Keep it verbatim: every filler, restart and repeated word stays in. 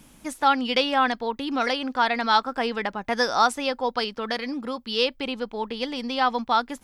பாகிஸ்தான் இடையேயான போட்டி மழையின் காரணமாக கைவிடப்பட்டது. ஆசிய கோப்பை தொடரின் குரூப் ஏ பிரிவு போட்டியில் இந்தியாவும் பாகிஸ்தான்